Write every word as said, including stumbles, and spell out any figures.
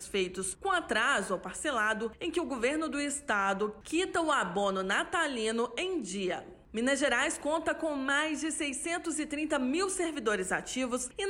feitos com atraso ou parcelado, em que o governo do estado quita o abono natalino em dia. Minas Gerais conta com mais de seiscentos e trinta mil servidores ativos e